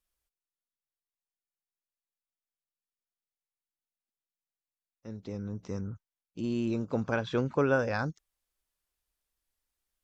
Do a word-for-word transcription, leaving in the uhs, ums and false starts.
Entiendo, entiendo. Y en comparación con la de antes,